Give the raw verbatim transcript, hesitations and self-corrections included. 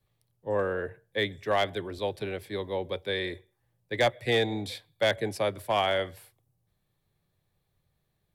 or a drive that resulted in a field goal, but they they got pinned back inside the five.